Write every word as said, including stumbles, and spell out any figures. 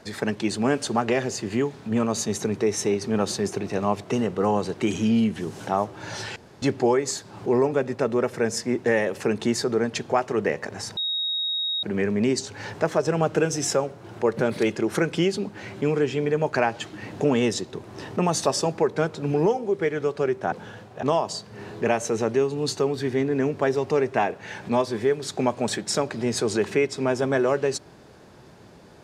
de franquismo antes, uma guerra civil, mil novecentos e trinta e seis, mil novecentos e trinta e nove, tenebrosa, terrível, tal. Depois, a longa ditadura franquista durante quatro décadas. O primeiro-ministro está fazendo uma transição, portanto, entre o franquismo e um regime democrático, com êxito. Numa situação, portanto, num longo período autoritário. Nós, graças a Deus, não estamos vivendo em nenhum país autoritário. Nós vivemos com uma Constituição que tem seus defeitos, mas a melhor da história.